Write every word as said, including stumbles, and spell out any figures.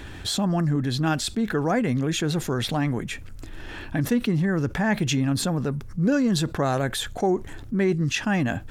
someone who does not speak or write English as a first language. I'm thinking here of the packaging on some of the millions of products, quote, made in China,